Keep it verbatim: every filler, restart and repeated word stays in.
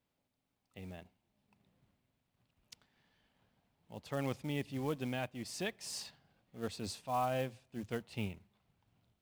Amen. Well, turn with me, if you would, to Matthew six, verses five through thirteen.